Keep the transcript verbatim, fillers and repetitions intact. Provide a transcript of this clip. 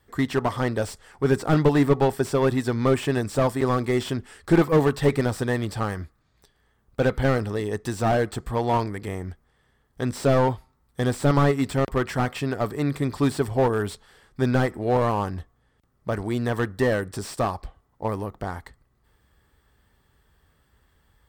creature behind us, with its unbelievable facilities of motion and self-elongation, could have overtaken us at any time. But apparently it desired to prolong the game. And so, in a semi-eternal protraction of inconclusive horrors, the night wore on. But we never dared to stop or look back.